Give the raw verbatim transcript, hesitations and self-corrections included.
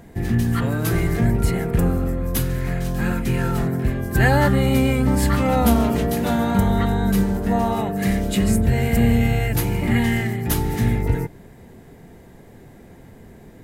For in the temple of your loving scroll upon the wall, just there